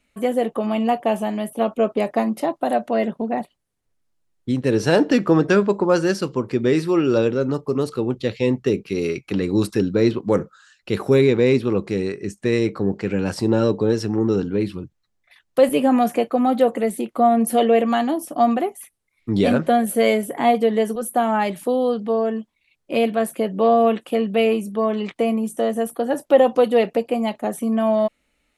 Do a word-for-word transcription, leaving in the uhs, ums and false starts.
de hacer como en la casa nuestra propia cancha para poder jugar. Interesante, comentame un poco más de eso, porque béisbol, la verdad, no conozco a mucha gente que, que le guste el béisbol, bueno, que juegue béisbol o que esté como que relacionado con ese mundo del béisbol. Pues digamos que como yo crecí con solo hermanos hombres, ¿Ya? entonces a ellos les gustaba el fútbol, el basquetbol, que el béisbol, el tenis, todas esas cosas, pero pues yo de pequeña casi no